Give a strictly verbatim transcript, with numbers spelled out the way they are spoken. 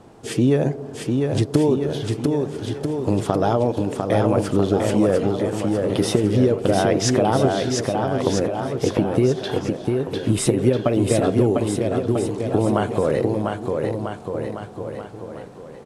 Filosofia, filosofia de todos, de todos, de todos, como falavam, como falavam, era uma filosofia, filosofia que servia para escravos, escravos, como Epiteto, Epiteto, e servia para imperador, imperador, como Marco Aurélio.